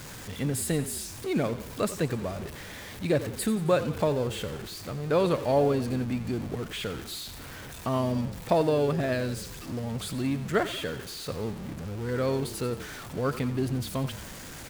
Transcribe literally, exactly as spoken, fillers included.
In a sense, you know, let's think about it. You got the two button polo shirts. I mean, those are always going to be good work shirts. Um, Polo has long sleeve dress shirts, so you're going to wear those to work and business function.